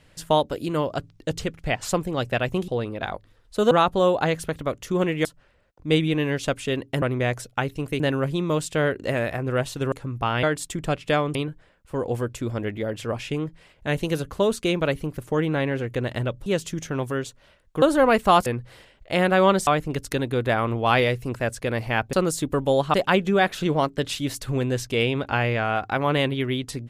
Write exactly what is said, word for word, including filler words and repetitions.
fault, but, you know, a, a tipped pass, something like that. I think he's pulling it out. So the Garoppolo, I expect about two hundred yards, maybe an interception, and running backs. I think they, and then Raheem Mostert and the rest of the combined yards, two touchdowns for over two hundred yards rushing. And I think it's a close game, but I think the 49ers are going to end up, he has two turnovers. Those are my thoughts. And I want to say how I think it's going to go down, why I think that's going to happen. On the Super Bowl, I do actually want the Chiefs to win this game. I uh, I want Andy Reid to